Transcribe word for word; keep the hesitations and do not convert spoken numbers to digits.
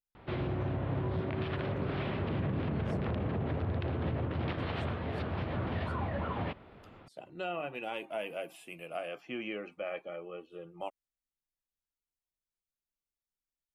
No, I mean, I, I, I've seen it. I, a few years back, I was in Mar-